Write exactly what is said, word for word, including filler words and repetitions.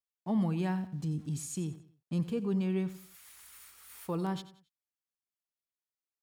ụmụ ya dị isii nke gụnyere Folashade